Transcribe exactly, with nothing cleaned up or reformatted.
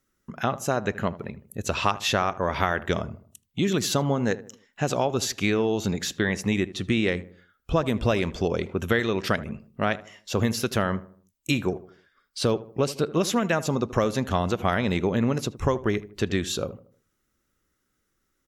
from outside the company, it's a hot shot or a hired gun. Usually someone that has all the skills and experience needed to be a plug-and-play employee with very little training, right? So hence the term Eagle. So let's let's run down some of the pros and cons of hiring an Eagle and when it's appropriate to do so.